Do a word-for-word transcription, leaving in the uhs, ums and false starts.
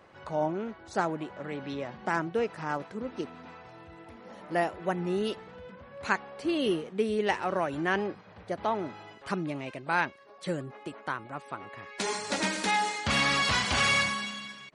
ของซาอุดิอาระเบียตามด้วยข่าวธุรกิจและวันนี้ผักที่ดีและอร่อยนั้นจะต้องทำยังไงกันบ้างเชิญติดตามรับฟังค่ะ